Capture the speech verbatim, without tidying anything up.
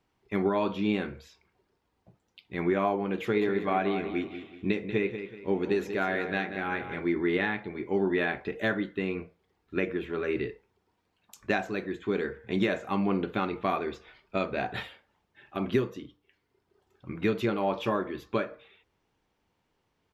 and we're all G Ms. And we all want to trade everybody, and we nitpick over this guy or that guy, and we react and we overreact to everything Lakers related. That's Lakers Twitter. And yes, I'm one of the founding fathers of that. I'm guilty. I'm guilty on all charges. But